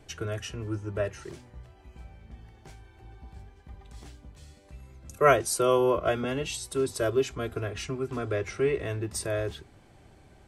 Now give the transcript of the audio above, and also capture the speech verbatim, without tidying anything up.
connection with the battery. Right, so I managed to establish my connection with my battery, and it said